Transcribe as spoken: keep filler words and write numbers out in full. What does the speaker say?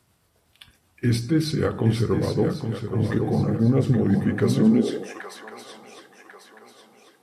Este se ha conservado, aunque con algunas modificaciones.